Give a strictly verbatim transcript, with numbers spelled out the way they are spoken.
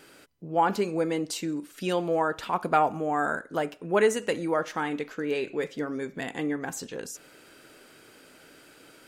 wanting women to feel more, talk about more? Like, what is it that you are trying to create with your movement and your messages?